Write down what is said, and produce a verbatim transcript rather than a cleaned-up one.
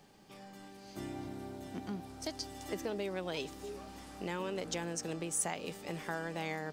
Mm-mm. Sit. It's going to be a relief knowing that Jonah's going to be safe and her there